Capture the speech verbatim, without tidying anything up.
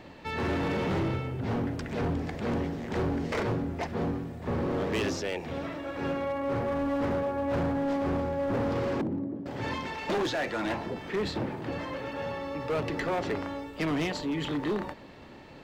Auf Wiedersehen. What was that, Gunhead? Pearson. He brought the coffee. Him and Hanson usually do.